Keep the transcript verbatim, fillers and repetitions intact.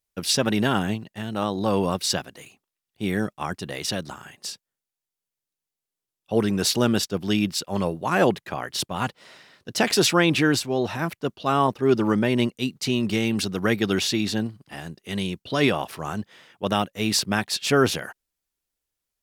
of seventy-nine and a low of seventy. Here are today's headlines. Holding the slimmest of leads on a wild card spot, the Texas Rangers will have to plow through the remaining eighteen games of the regular season and any playoff run without ace Max Scherzer.